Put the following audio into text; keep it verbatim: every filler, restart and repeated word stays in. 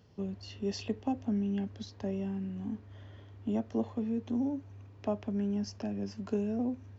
Если папа меня постоянно, я плохо веду, папа меня ставит в гэ эл,